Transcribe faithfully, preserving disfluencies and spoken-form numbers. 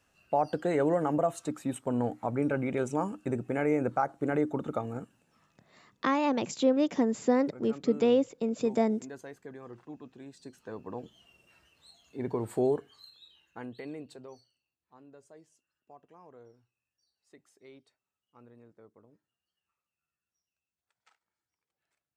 பாட்டுக்கு எவ்வளோ number of sticks use பண்ணணும் அப்படின்ற டீட்டெயில்ஸ்லாம் இதுக்கு பின்னாடியே இந்த பேக் பின்னாடியே கொடுத்துருக்காங்க. I am extremely concerned with today's incident. இந்த சைஸ்க்கு எப்படியும் ஒரு two to three ஸ்டிக்ஸ் தேவைப்படும். இதுக்கு ஒரு four and ten inch ஏதோ அந்த சைஸ் பாட்டுக்குலாம் ஒரு six eight அந்த ரேஞ்சில் தேவைப்படும்.